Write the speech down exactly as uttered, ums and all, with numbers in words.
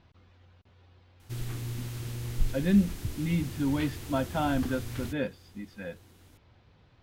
I didn't need to waste my time just for this, he said.